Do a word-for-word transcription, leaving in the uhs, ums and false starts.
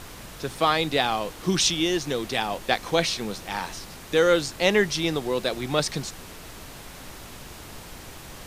to find out who she is, no doubt, that question was asked. There is energy in the world that we must consider.